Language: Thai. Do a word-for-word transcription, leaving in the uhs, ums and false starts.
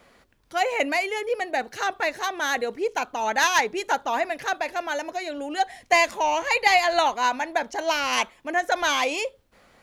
เคยเห็นไหมเรื่องที่มันแบบข้ามไปข้ามมาเดี๋ยวพี่ตัดต่อได้พี่ตัดต่อให้มันข้ามไปข้ามมาแล้วมันก็ยังรู้เรื่องแต่ขอให้ไดอะล็อกอ่ะมันแบบฉลาดมันทันสมัย